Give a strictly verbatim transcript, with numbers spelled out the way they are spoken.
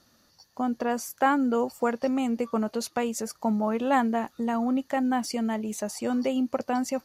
Contrastando fuertemente con otros países como Irlanda, la única nacionalización de importancia